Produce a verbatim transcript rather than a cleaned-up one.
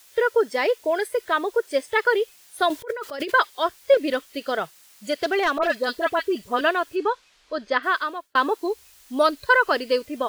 क्षेत्रକୁ ଯାଇ କୌଣସି କାମକୁ ଚେଷ୍ଟା କରି ସମ୍ପୂର୍ଣ୍ଣ କରିବା ଅତି ବିରକ୍ତିକର। ଯେତେବେଳେ ଆମର ଯନ୍ତ୍ରପାତି ଭଲ ନଥିବ ଓ ଯାହା ଆମ କାମକୁ ମନ୍ଥର କରିଦେଉଥିବ।